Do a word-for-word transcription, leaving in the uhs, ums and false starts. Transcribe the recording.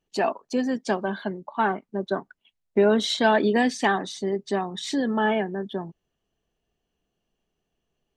走，就是走得很快那种，比如说一个小时走四迈的那种。